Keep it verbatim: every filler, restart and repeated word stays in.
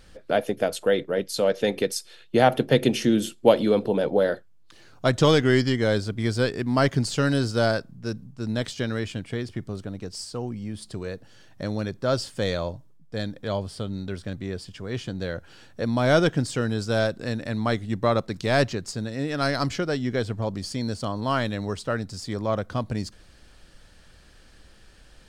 I think that's great, right? So I think it's, you have to pick and choose what you implement where. I totally agree with you guys, because it, my concern is that the, the next generation of tradespeople is going to get so used to it. And when it does fail, then all of a sudden there's going to be a situation there. And my other concern is that, and, and Mike, you brought up the gadgets, and, and I, I'm sure that you guys have probably seen this online, and we're starting to see a lot of companies